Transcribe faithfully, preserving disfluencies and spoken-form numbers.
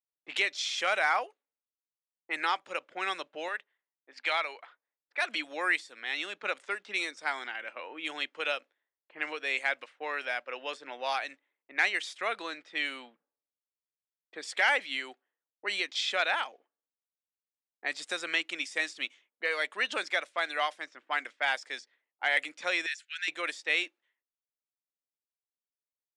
to get shut out and not put a point on the board, it's got to it's got to be worrisome, man. You only put up thirteen against Highland, Idaho. You only put up kind of what they had before that, but it wasn't a lot. And and now you're struggling to to Skyview, where you get shut out. And it just doesn't make any sense to me. Like, Ridgeline's got to find their offense and find it fast, because I, I can tell you this, when they go to state,